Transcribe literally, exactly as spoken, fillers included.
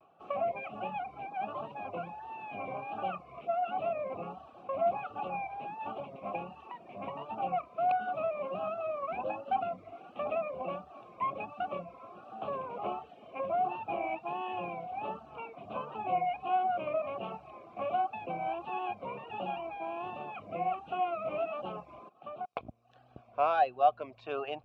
Hi, welcome to